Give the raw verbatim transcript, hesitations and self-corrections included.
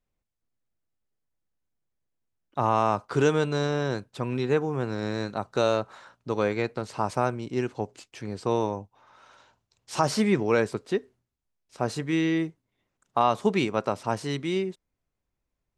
아, 그러면은 정리를 해보면은 아까 너가 얘기했던 사삼이일 법칙 중에서 사십이 뭐라 했었지? 사십이, 아, 소비, 맞다. 사십이